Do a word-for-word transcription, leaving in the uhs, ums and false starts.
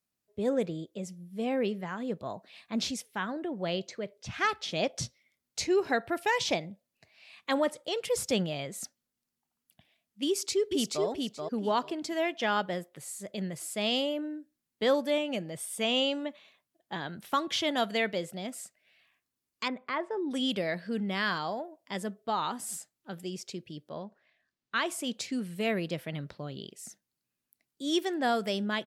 ability is very valuable, and she's found a way to attach it to her profession. And what's interesting is these two people, these two people who people. walk into their job as the, in the same building, in the same um, function of their business, and as a leader who now, as a boss of these two people, I see two very different employees. Even though they might